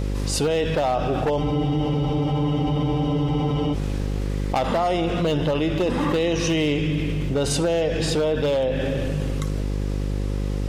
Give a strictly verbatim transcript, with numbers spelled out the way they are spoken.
sveta u kom, a taj mentalitet teži da sve svede